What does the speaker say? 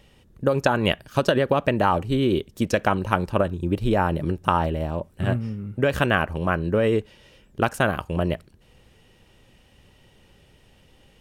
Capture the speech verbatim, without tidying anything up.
ดวงจันทร์เนี่ยเขาจะเรียกว่าเป็นดาวที่กิจกรรมทางธรณีวิทยาเนี่ยมันตายแล้วนะฮะด้วยขนาดของมันด้วยลักษณะของมันเนี่ย